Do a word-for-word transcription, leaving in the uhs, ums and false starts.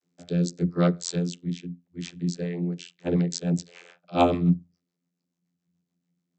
as the Grux says we should we should be saying, which kind of makes sense. Um,